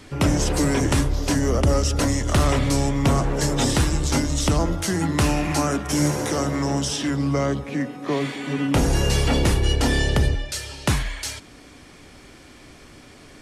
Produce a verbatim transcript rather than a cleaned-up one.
If you ask me, I know my M C's jumping on my dick. I know she like it cause you